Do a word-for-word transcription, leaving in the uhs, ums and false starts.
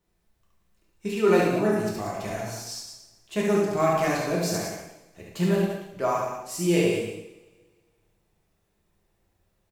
If you would like more of these podcasts, check out the podcast website at timid dot c a.